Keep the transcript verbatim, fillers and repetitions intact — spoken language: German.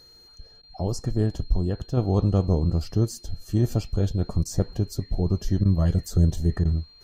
Ausgewählte Projekte wurden dabei unterstützt, vielversprechende Konzepte zu Prototypen weiterzuentwickeln.